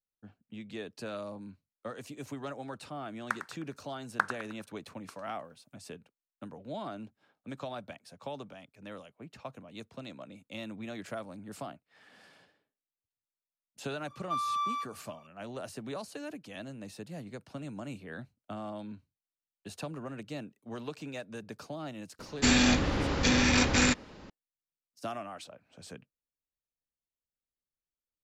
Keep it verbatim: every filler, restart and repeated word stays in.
you get, um, or if you, if we run it one more time, you only get two declines a day, then you have to wait twenty-four hours. I said, number one, let me call my bank. So I called the bank, and they were like, what are you talking about? You have plenty of money, and we know you're traveling. You're fine. So then I put it on speakerphone, and I, I said, we all say that again? And they said, yeah, you got plenty of money here. Um, just tell them to run it again. We're looking at the decline, and it's clear. It's not on our side. So I said,